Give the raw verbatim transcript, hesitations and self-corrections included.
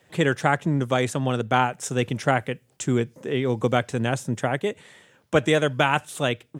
locator tracking device on one of the bats so they can track it to it. It'll go back to the nest and track it. But the other bat's like